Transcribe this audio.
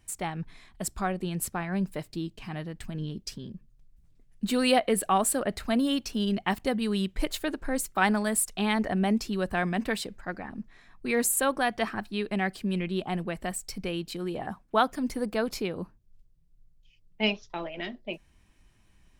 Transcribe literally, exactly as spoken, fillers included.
STEM as part of the Inspiring fifty Canada twenty eighteen. Julia is also a twenty eighteen F W E Pitch for the Purse finalist and a mentee with our mentorship program. We are so glad to have you in our community and with us today, Julia. Welcome to The Go-To. Thanks, Paulina. Thanks.